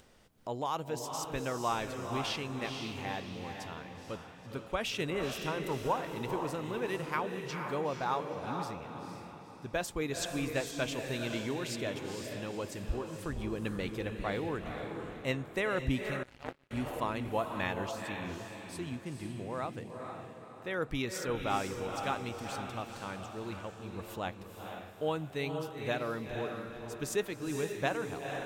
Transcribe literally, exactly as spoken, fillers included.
A lot of us spend our lives wishing that we had more time. But the question is, time for what? And if it was unlimited, how would you go about using it? The best way to squeeze that special thing into your schedule is to know what's important for you and to make it a priority. And therapy can help you find what matters to you so you can do more of it. Therapy is so valuable. It's gotten me through some tough times, really helped me reflect on things that are important, specifically with better health.